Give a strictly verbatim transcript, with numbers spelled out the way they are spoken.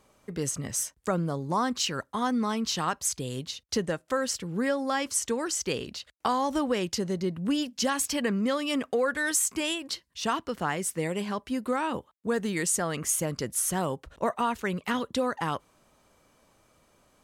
business. From the launch your online shop stage to the first real-life store stage, all the way to the did we just hit a million orders stage? Shopify's there to help you grow. Whether you're selling scented soap or offering outdoor out